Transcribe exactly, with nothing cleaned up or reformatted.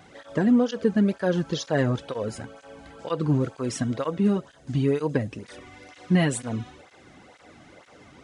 Da li možete da mi kažete šta je ortoza? Odgovor koji sam dobio bio je ubedljiv. Ne znam.